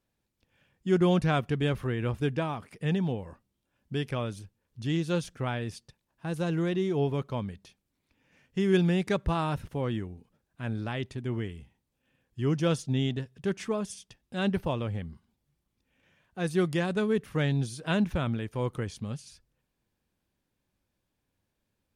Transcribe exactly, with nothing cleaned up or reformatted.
You don't have to be afraid of the dark anymore, because Jesus Christ has already overcome it. He will make a path for you and light the way. You just need to trust and follow him. As you gather with friends and family for Christmas,